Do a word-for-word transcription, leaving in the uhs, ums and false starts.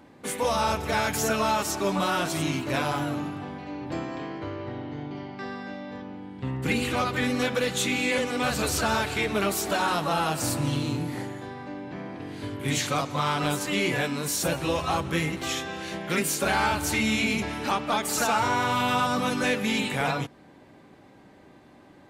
V pohádkách se lásko má říká, prý chlapi nebrečí, jen na řasách jim roztává sníh. Když chlap má na zdi jen sedlo a bič, klid ztrácí a pak sám neví kam.